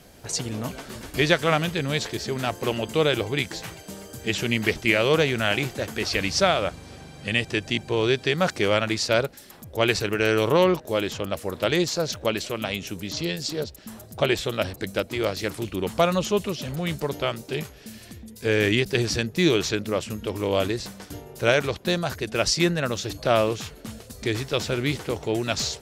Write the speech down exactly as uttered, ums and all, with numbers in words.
Brasil, ¿no? Ella claramente no es que sea una promotora de los B R I C S, es una investigadora y una analista especializada en este tipo de temas que va a analizar cuál es el verdadero rol, cuáles son las fortalezas, cuáles son las insuficiencias, cuáles son las expectativas hacia el futuro. Para nosotros es muy importante, eh, y este es el sentido del Centro de Asuntos Globales, traer los temas que trascienden a los estados, que necesitan ser vistos con unas